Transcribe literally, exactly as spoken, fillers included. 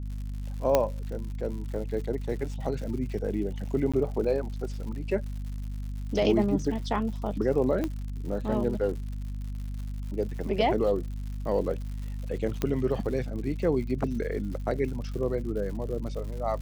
آه، كان كان كان كان كان كان اسمه حاجة في أمريكا تقريبًا، كان كل يوم بيروح ولاية مختلفة في أمريكا ده إيه ده؟ أنا ما ويجيب لِك سمعتش عنه خالص. بجد والله! ده آه كان جامد والله. أوي. بجد كان كان بجد؟ حلو أوي. آه والله. آآ كان كل يوم بيروح ولاية في أمريكا ويجيب ال الحاجة اللي مشهورة بيها الولاية، مرّة مثلًا يلعب